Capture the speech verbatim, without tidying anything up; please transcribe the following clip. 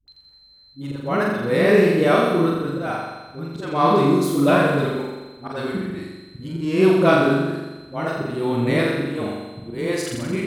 இந்த பணத்தை வேற எங்கேயாவது கொடுத்துருந்தா கொஞ்சமாவது யூஸ்ஃபுல்லா இருந்திருக்கும். அதை விட்டுட்டு இங்கேயே உட்கார்ந்து பணத்தையும் நேரத்தையும் வேஸ்ட் பண்ணிட்டு